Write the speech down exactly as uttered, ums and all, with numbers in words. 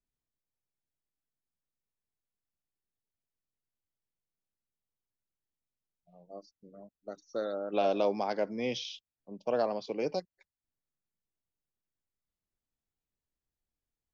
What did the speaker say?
خلاص تمام. بس آه، لا لو ما عجبنيش نتفرج على مسؤوليتك.